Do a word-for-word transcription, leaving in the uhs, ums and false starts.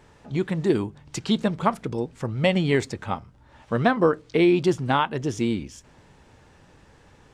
you can do to keep them comfortable for many years to come. Remember, age is not a disease.